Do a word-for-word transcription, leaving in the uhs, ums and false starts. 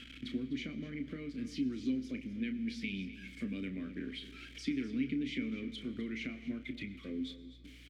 work with Shop Marketing Pros and see results like you've never seen from other marketers. See their link in the show notes or go to Shop Marketing Pros